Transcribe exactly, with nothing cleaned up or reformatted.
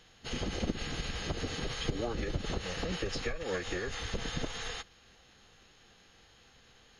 to warn you. I think that's kind of right there.